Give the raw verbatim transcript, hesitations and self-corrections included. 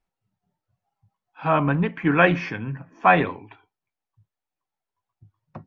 Her manipulation failed.